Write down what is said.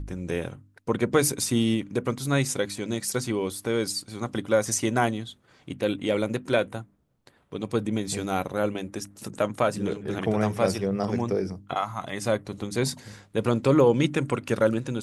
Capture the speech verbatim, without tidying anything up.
entender. Porque pues si de pronto es una distracción extra, si vos te ves, es una película de hace cien años y, tal, y hablan de plata, vos no puedes Sí. dimensionar realmente, es t- tan fácil, no es Lo- un el- pensamiento Cómo la tan fácil inflación común. afectó eso. Ajá, exacto. Entonces, Ok. de pronto lo omiten porque realmente no